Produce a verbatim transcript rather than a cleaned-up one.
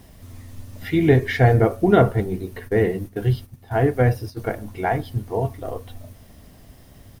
Viele scheinbar unabhängige Quellen berichten teilweise sogar im gleichen Wortlaut.